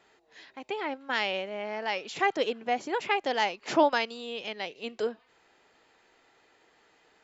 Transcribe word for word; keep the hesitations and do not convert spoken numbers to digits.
I think I might leh like try to invest you know try to like throw money and like into